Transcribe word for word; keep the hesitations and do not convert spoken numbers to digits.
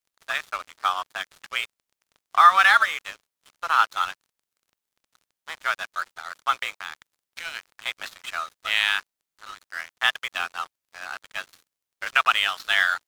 say so when you call up, text, tweet, or whatever you do. Just put odds on it. I enjoyed that first hour. It's fun being back. Good. I hate missing shows. But yeah. That was great. Had to be done, though, uh, because there's nobody else there